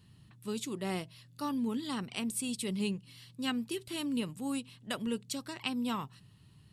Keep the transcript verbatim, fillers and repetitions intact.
Với chủ đề Con muốn làm em xê truyền hình nhằm tiếp thêm niềm vui, động lực cho các em nhỏ,